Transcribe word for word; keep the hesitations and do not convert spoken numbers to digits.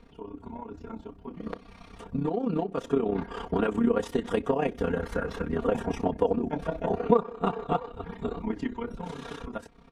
sur comment le silence sur le produit? Non, non, parce qu'on on a voulu rester très correct. Là, ça, ça viendrait franchement porno. Moitié poisson.